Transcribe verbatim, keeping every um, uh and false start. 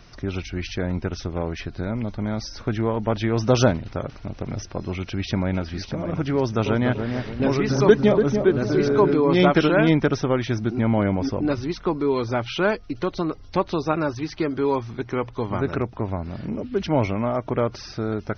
rzeczywiście interesowały się tym, natomiast chodziło bardziej o zdarzenie, tak? Natomiast padło rzeczywiście moje nazwisko, no, ale chodziło o zdarzenie. Może zbytnio, zbytnio, nazwisko było nie, zawsze, inter, nie interesowali się zbytnio moją osobą. Nazwisko było zawsze i to, co, to, co za nazwiskiem było wykropkowane. Wykropkowane. No być może, no akurat tak